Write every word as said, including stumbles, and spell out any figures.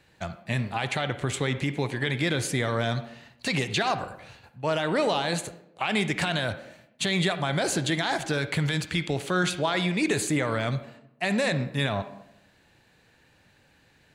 Um, and I try to persuade people, if you're going to get a C R M, to get Jobber. But I realized I need to kind of change up my messaging. I have to convince people first why you need a C R M. And then, you know,